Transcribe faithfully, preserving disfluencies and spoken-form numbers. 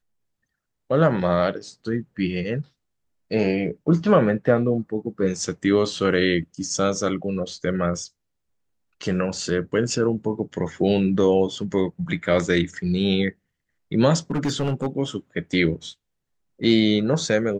Hola Mar, estoy bien. Eh, últimamente ando un poco pensativo sobre quizás algunos temas que no sé, pueden ser un poco profundos, un poco complicados de definir y más porque son un poco subjetivos. Y no sé, me